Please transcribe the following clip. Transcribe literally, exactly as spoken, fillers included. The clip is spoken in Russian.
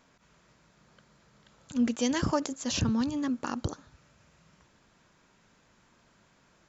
где находится шамонина бабла